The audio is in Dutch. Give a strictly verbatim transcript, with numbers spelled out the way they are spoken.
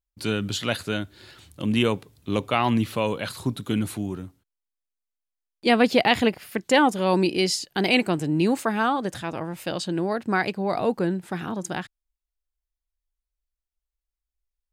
te beslechten, om die op lokaal niveau echt goed te kunnen voeren. Ja, wat je eigenlijk vertelt, Romy, is aan de ene kant een nieuw verhaal. Dit gaat over Velsen-Noord, maar ik hoor ook een verhaal dat we eigenlijk